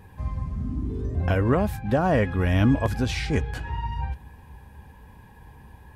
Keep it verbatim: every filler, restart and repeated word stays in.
A rough diagram of the ship.